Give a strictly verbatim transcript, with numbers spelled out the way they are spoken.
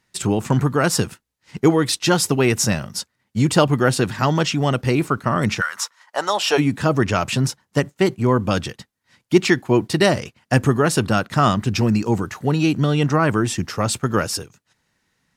tool from Progressive. It works just the way it sounds. You tell Progressive how much you want to pay for car insurance, and they'll show you coverage options that fit your budget. Get your quote today at Progressive dot com to join the over twenty-eight million drivers who trust Progressive.